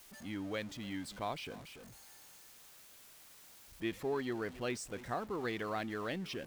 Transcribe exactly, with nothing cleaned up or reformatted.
You went to use caution before you replace the carburetor on your engine.